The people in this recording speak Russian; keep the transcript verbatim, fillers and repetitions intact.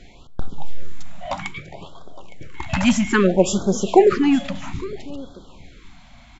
десять самых больших насекомых на ютуб.